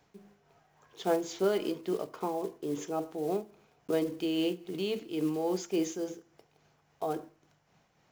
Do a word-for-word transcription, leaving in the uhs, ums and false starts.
transferred into accounts in Singapore when they live in most cases on